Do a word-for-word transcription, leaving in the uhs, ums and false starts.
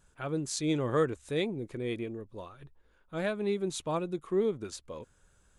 "Haven't seen or heard a thing," the Canadian replied. "I haven't even spotted the crew of this boat."